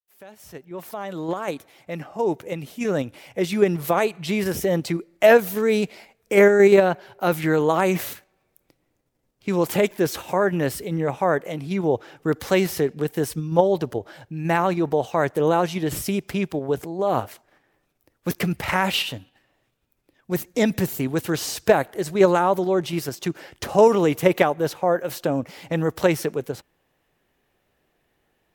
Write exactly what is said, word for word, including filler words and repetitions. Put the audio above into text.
Confess it. You'll find light and hope and healing as you invite Jesus into every area of your life. He will take this hardness in your heart and he will replace it with this moldable, malleable heart that allows you to see people with love, with compassion, with empathy, with respect, as we allow the Lord Jesus to totally take out this heart of stone and replace it with this